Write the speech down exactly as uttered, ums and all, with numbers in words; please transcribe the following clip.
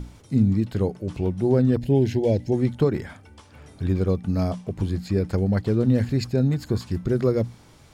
ин витро оплодување продолжуваат во Викторија. Лидерот на опозицијата во Македонија Христијан Мицкоски предлага